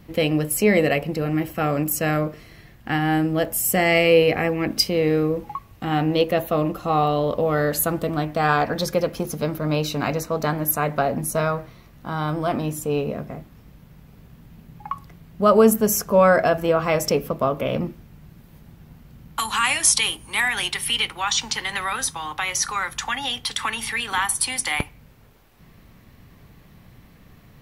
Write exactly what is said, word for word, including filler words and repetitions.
thing with Siri that I can do on my phone. So um, let's say I want to um, make a phone call or something like that, or just get a piece of information. I just hold down the side button. So um, let me see. Okay. What was the score of the Ohio State football game? Ohio State narrowly defeated Washington in the Rose Bowl by a score of twenty-eight to twenty-three last Tuesday.